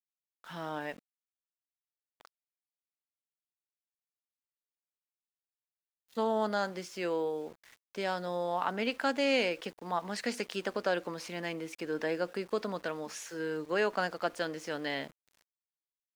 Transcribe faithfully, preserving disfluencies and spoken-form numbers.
はい。そうなんですよ。で、あの、アメリカで結構、まあ、もしかして聞いたことあるかもしれないんですけど、大学行こうと思ったらもうすごいお金かかっちゃうんですよね。